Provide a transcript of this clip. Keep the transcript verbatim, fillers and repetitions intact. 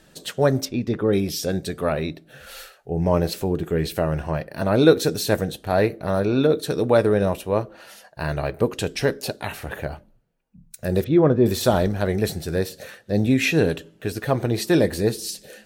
twenty degrees centigrade or minus four degrees Fahrenheit. And I looked at the severance pay and I looked at the weather in Ottawa and I booked a trip to Africa. And if you want to do the same, having listened to this, then you should, because the company still exists.